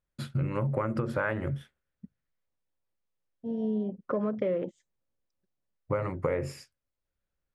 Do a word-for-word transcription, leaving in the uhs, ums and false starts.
en unos cuantos años. ¿Y cómo te ves? Bueno, pues.